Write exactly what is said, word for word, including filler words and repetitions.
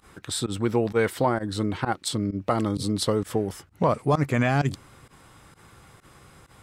circuses with all their flags and hats and banners and so forth. Well, one can argue